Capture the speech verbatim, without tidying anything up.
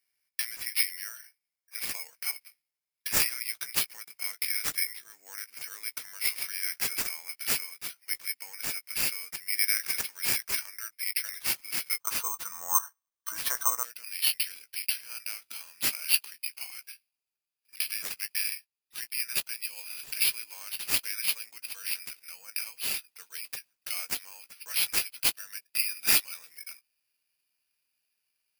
Timothy G. Muir, and Flower Pup. To see how you can support the podcast and get rewarded with early commercial-free access to all episodes, weekly bonus episodes, immediate access to over six hundred Patreon-exclusive episodes, and more, please check out our donation tiers at patreon.com slash creepypod. And today's the big day. Creepy in Espanol has officially launched the Spanish-language versions of No End House, The Rake, God's Mouth, Russian Sleep Experiment, and The Smiling Man.